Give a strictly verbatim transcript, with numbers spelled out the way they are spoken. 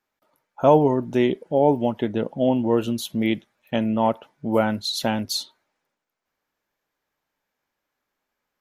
However, they all wanted their own versions made and not Van Sant's.